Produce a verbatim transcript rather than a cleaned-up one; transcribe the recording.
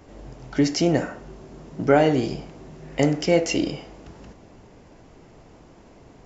Kristina Brylee and Kattie